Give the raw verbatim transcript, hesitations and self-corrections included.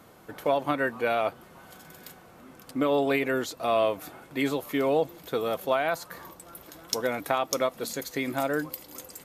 twelve hundred uh, milliliters of diesel fuel to the flask. We're going to top it up to sixteen hundred.